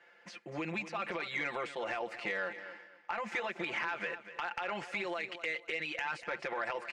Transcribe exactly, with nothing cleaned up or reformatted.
when we talk about universal health care, I don't feel like we have it. I, I don't feel like a, any aspect of our health